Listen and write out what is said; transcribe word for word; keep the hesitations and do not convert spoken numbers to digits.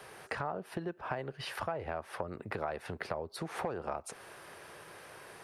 Karl Philipp Heinrich Freiherr von Greifenclau zu Vollrath.